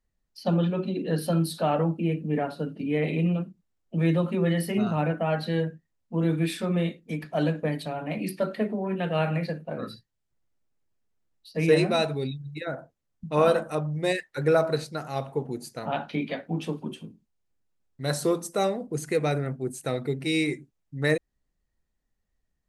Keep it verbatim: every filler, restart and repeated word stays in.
समझ लो कि संस्कारों की एक विरासत दी है इन वेदों की वजह से ही हाँ। भारत आज पूरे विश्व में एक अलग पहचान है। इस तथ्य को कोई नकार नहीं सकता हाँ, वैसे। सही है सही ना? बात बोली भैया। और हाँ। अब मैं अगला प्रश्न आपको पूछता हाँ हूँ। ठीक है, पूछो पूछो। मैं सोचता हूँ उसके बाद मैं पूछता हूँ, क्योंकि मेरे